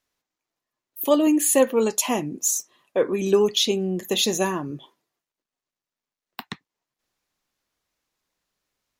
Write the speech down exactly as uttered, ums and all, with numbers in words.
Following several attempts at relaunching the Shazam!